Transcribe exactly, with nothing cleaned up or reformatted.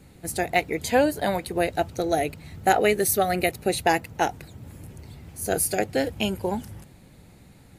And start at your toes and work your way up the leg. That way the swelling gets pushed back up. So start the ankle.